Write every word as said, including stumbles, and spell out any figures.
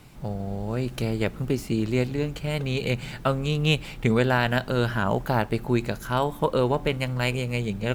โอ้ยแกอย่าเพิ่งไปซีเรียสเรื่องแค่นี้เองเอางี้งี้ถึงเวลานะเออหาโอกาสไปคุยกับเขาเขาเออว่าเป็นยังไงยังไงอย่างเงี้ย